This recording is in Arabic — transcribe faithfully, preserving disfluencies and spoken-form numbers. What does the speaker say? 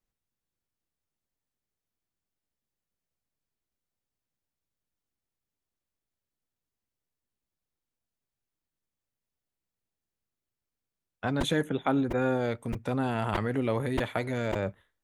انا شايف الحل ده كنت انا هعمله لو هي حاجة